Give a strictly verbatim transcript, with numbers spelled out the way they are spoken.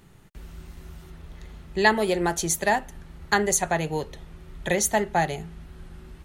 L'amo i el magistrat han desaparegut, resta el pare.